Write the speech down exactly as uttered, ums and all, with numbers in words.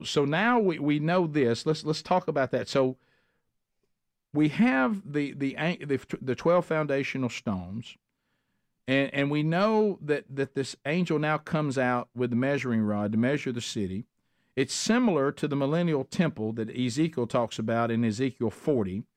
so now we, we know this. Let's let's talk about that. So we have the the the, the twelve foundational stones, and and we know that that this angel now comes out with the measuring rod to measure the city. It's similar to the millennial temple that Ezekiel talks about in Ezekiel forty.